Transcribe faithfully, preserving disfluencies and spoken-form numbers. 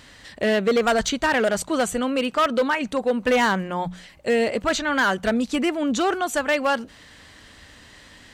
Eh, ve le vado a citare. Allora, scusa se non mi ricordo mai il tuo compleanno, eh, e poi ce n'è un'altra: mi chiedevo un giorno se avrei guardato